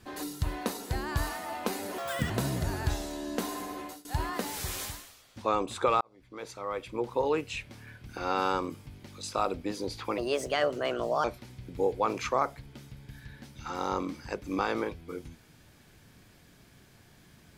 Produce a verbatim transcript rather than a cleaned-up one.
Hi, I'm Scott Harvey from S R H Milk Haulage. Um, I started business twenty years ago with me and my wife. We bought one truck. Um, at the moment, we've